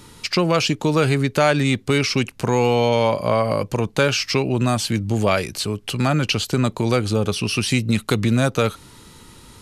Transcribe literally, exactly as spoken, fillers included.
Що ваші колеги в Італії пишуть про, про те, що у нас відбувається? От у мене частина колег зараз у сусідніх кабінетах